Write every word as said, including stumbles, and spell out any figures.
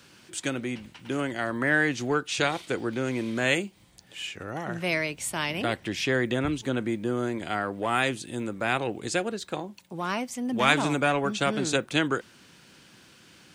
It's going to be doing our marriage workshop that we're doing in May. Sure are. Very exciting. Doctor Sherry Denham's going to be doing our Wives in the Battle. Is that what it's called? Wives in the Battle. Wives in the Battle workshop mm-hmm. in September.